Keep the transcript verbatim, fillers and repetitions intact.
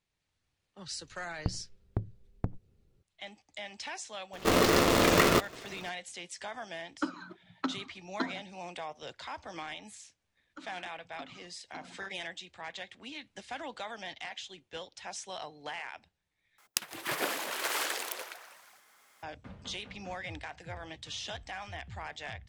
Oh, surprise. And, and Tesla, when he worked for the United States government, J P Morgan, who owned all the copper mines, found out about his uh, free energy project. We had, the federal government actually built Tesla a lab. Uh, J P Morgan got the government to shut down that project